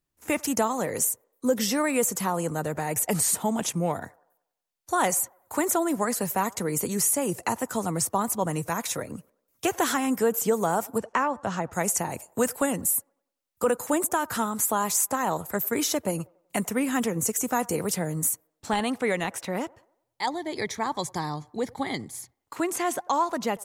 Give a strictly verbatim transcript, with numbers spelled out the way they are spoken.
fifty dollars, luxurious Italian leather bags, and so much more. Plus, Quince only works with factories that use safe, ethical, and responsible manufacturing. Get the high-end goods you'll love without the high price tag with Quince. Go to quince.com slash style for free shipping and three sixty-five day returns. Planning for your next trip? Elevate your travel style with Quince. Quince has all the jet